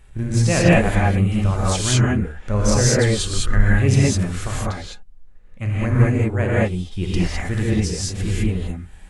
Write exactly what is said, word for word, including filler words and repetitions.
Instead of having Egon surrender, Belisarius was preparing his men for fight, and when they were ready, he attacked Vitiges and defeated him.